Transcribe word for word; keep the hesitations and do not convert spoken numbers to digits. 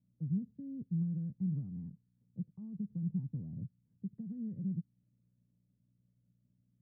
mystery, murder, and romance. It's all just one tap away. Discover your inner